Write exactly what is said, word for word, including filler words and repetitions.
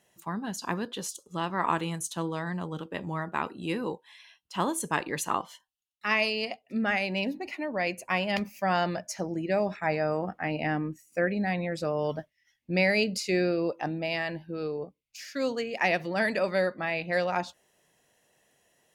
Foremost, I would just love our audience to learn a little bit more about you. Tell us about yourself. I, my name's McKenna Wright. I am from Toledo, Ohio. I am thirty-nine years old, married to a man who truly, I have learned over my hair loss